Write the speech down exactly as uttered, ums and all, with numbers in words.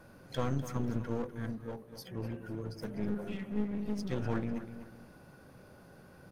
turned from the door and walked slowly towards the gate, still holding it.